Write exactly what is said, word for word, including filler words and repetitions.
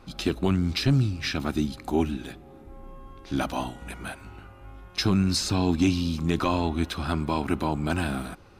که غنچه می شود ای گل لبان من. چون سایه‌ای نگاه تو همواره با من است،